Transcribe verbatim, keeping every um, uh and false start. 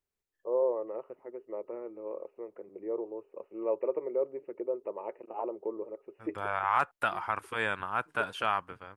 اه انا اخر حاجه سمعتها اللي هو اصلا كان مليار ونص. اصل لو ثلاثة مليار دي فكده انت معاك العالم كله هناك في انت الصين. عتق حرفيا، عتق شعب، فاهم.